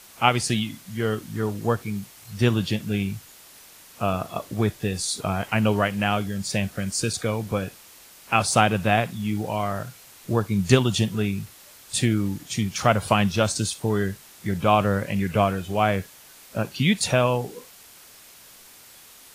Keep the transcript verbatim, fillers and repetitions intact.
obviously you're you're working diligently uh, with this. Uh, I know right now you're in San Francisco, but outside of that, you are working diligently to to try to find justice for your daughter and your daughter's wife. Uh, can you tell